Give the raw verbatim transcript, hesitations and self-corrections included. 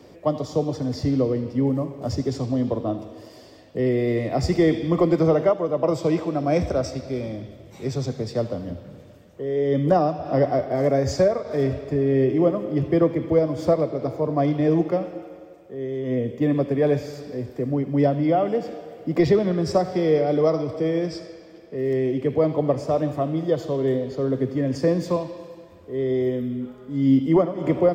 cuántos somos en el siglo veintiuno, así que eso es muy importante. Eh, así que muy contento de estar acá. Por otra parte, soy hijo de una maestra, así que eso es especial también. Eh, nada, a, a, agradecer este, y bueno, y espero que puedan usar la plataforma Ineduca. Eh, tiene materiales este, muy, muy amigables y que lleven el mensaje al hogar de ustedes eh, y que puedan conversar en familia sobre, sobre lo que tiene el censo eh, y, y bueno, y que puedan